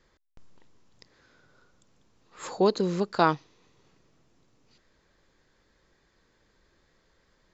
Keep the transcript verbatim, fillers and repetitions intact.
вход в вк